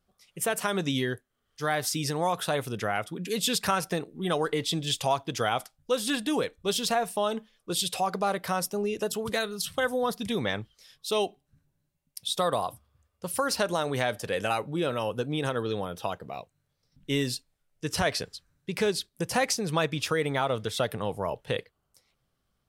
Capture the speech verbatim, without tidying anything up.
it's that time of the year, draft season. We're all excited for the draft. It's just constant, you know, we're itching to just talk the draft. Let's just do it. Let's just have fun. Let's just talk about it constantly. That's what we got. That's what everyone wants to do, man. So start off. The first headline we have today that I, we don't know that me and Hunter really want to talk about is the Texans, because the Texans might be trading out of their second overall pick.